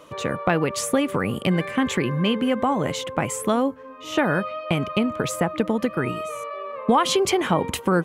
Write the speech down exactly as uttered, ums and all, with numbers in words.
by which slavery in the country may be abolished by slow, sure, and imperceptible degrees. Washington hoped for a